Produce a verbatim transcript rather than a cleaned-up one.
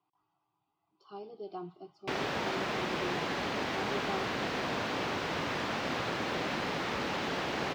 Teile der Dampferzeugung werden von